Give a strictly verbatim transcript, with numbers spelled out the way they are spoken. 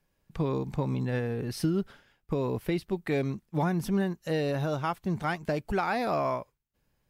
på, på min øh, side på Facebook, øh, hvor han simpelthen øh, havde haft en dreng, der ikke kunne lege, og